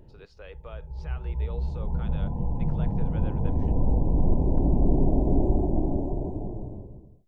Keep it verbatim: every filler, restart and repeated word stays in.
to this day, but sadly they also kind of neglected Red Dead Redemption.